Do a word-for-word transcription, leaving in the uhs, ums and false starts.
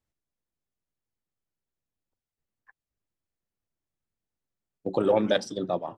وكلهم دارسين طبعا.